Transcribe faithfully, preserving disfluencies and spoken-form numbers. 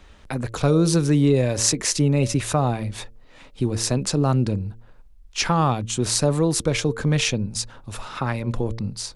At the close of the year sixteen eighty-five, he was sent to London, charged with several special commissions of high importance.